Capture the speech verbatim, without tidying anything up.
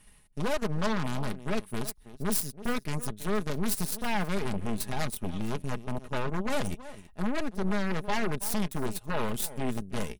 The other morning at breakfast, Missus Perkins observed that Mister Stiver, in whose house we lived, had been called away, and wanted to know if I would see to his horse through the day.